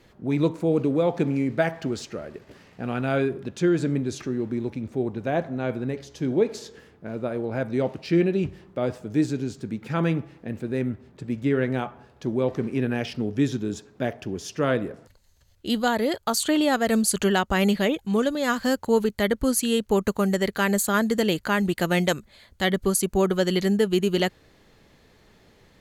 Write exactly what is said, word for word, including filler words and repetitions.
We look forward to welcoming you back to Australia, and I know the tourism industry will be looking forward to that, and over the next two weeks uh, they will have the opportunity both for visitors to be coming and for them to be gearing up to welcome international visitors back to Australia. இவ்வாறு Australia வரும் சுற்றுலா பயணிகள் முழுமையாக Covid தடுப்பூசியை போட்டுக் கொண்டதற்கான சான்றிதழை காண்பிக்க வேண்டும். தடுப்பூசி போடுவதிலிருந்து விதிவிலக்கு